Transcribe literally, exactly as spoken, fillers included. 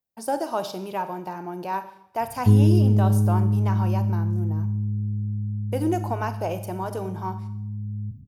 فرزاد هاشمی روان درمانگر در تهیه این داستان بی نهایت ممنونم. بدون کمک و اعتماد اونها